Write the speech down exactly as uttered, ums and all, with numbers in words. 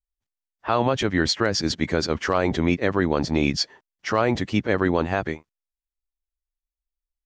How much of your stress is because of trying to meet everyone's needs, trying to keep everyone happy?